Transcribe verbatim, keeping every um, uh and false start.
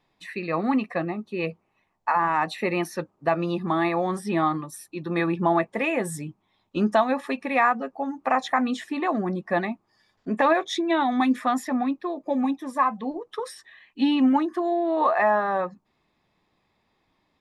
de filha única, né, que a diferença da minha irmã é onze anos e do meu irmão é treze, então eu fui criada como praticamente filha única, né? Então eu tinha uma infância muito com muitos adultos e muito uh,